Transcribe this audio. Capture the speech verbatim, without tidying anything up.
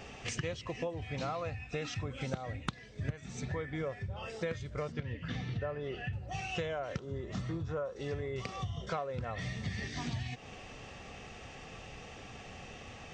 Teško polufinale, teško i finale. Ne zna se ko je bio teži protivnik, da li Teja i Stuđa ili Kale i Nala.